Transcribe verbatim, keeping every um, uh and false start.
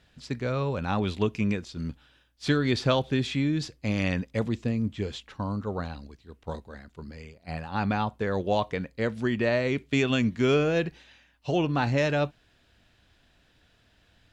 ago, and I was looking at some serious health issues, and everything just turned around with your program for me. And I'm out there walking every day, feeling good, holding my head up.